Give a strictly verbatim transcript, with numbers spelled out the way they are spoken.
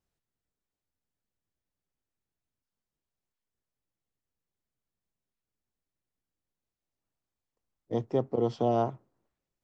Bestia, pero o sea.